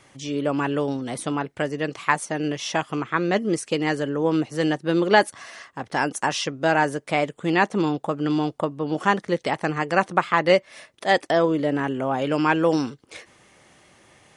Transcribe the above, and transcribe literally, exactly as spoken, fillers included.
ጅሎም ኣለዉ ናይ ሶማሊ ፕረዚደንት ሓሰን ሼክ መሐመድ ምስኬንያ ዘለዎም ምሕዝነት ብምግላጽ ኣብቲ ኣንጻር ሽበራ ዝካየድ ኩናት መንኮብ ንመንኮብ ብምዃን ክልቲኣተን ሃገራት ብሓደ ጠጠው ኢለን ኣለዋ ኢሎም ኣለዉ